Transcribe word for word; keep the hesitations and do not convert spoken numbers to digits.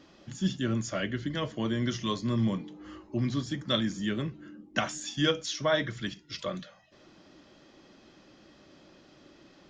sich ihren Zeigefinger vor den geschlossenen Mund, um zu signalisieren, dass hier Schweigepflicht bestand.